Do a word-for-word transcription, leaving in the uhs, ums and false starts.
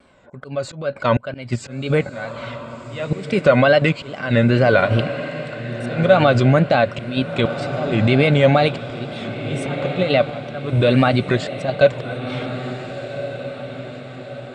कुटुंबासोबत काम करण्याची संधी भेटणार या गोष्टीचा मला देखील आनंद झाला आहे. संग्राम अजून म्हणतात की मी इतके वर्ष झाले देवयानी या मालिकेतील मी साकारलेल्या पात्राबद्दल माझी प्रशंसा करतो.